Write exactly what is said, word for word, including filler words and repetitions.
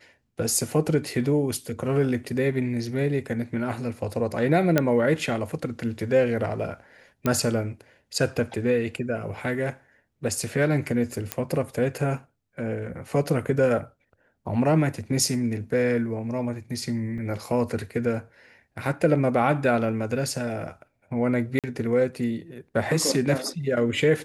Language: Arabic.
بس فترة هدوء واستقرار الابتدائي بالنسبة لي كانت من أحلى الفترات. أي نعم، أنا ما وعدتش على فترة الابتدائي غير على مثلا ستة ابتدائي كده أو حاجة. بس فعلا كانت الفترة بتاعتها آه، فترة كده عمرها ما تتنسي من البال وعمرها ما تتنسي من الخاطر كده. حتى لما بعدي على المدرسة وأنا كبير دلوقتي بحس فاكر نفسي أو شايف